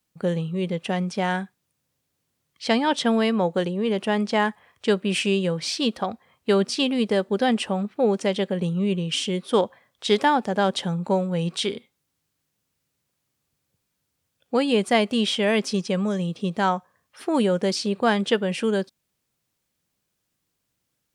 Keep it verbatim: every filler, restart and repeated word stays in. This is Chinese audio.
某个领域的专家。想要成为某个领域的专家，就必须有系统、有纪律的不断重复在这个领域里实作，直到达到成功为止。我也在第十二期节目里提到《富有的习惯》这本书的